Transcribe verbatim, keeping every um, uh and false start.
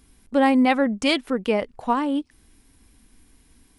But I never did forget quite.